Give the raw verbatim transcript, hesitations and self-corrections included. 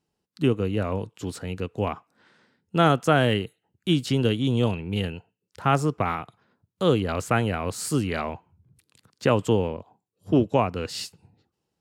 六个爻组成一个卦。那在易经的应用里面，它是把二爻、三爻、四爻叫做互卦的